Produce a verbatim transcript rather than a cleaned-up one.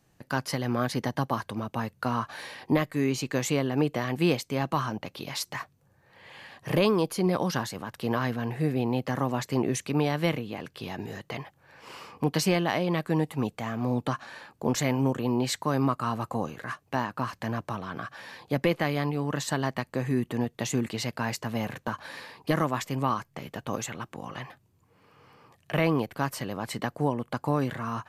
katselemaan sitä tapahtumapaikkaa, näkyisikö siellä mitään viestiä pahantekijästä. Rengit sinne osasivatkin aivan hyvin niitä rovastin yskimiä verijälkiä myöten, mutta siellä ei näkynyt mitään muuta kuin sen nurinniskoin makaava koira, pää kahtena palana, ja petäjän juuressa lätäkkö hyytynyttä sylkisekaista verta ja rovastin vaatteita toisella puolen. Rengit katselivat sitä kuollutta koiraa